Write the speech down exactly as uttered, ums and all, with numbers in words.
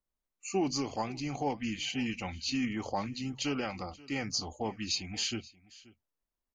数字黄金货币是一种基于黄金质量的电子货币形式。